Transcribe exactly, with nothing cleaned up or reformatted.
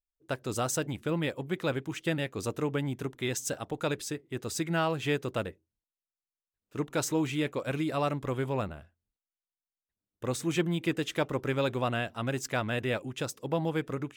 Takto zásadní film je obvykle vypuštěn jako zatroubení trubky jezdce apokalypsy, je to signál, že je to tady. Trubka slouží jako early alarm pro vyvolené. Pro služebníky. Pro privilegované americká média účast Obamovy produkční